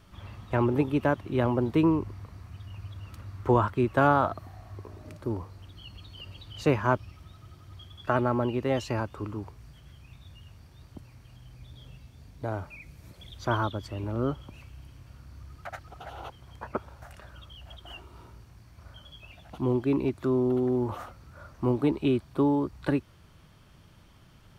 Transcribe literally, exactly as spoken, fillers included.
Yang penting kita, yang penting buah kita tuh sehat, tanaman kita yang sehat dulu. Nah, sahabat channel, mungkin itu mungkin itu trik